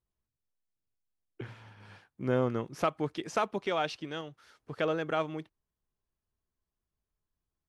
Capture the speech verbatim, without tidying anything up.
Não, não. Sabe por quê? Sabe por que eu acho que não? Porque ela lembrava muito.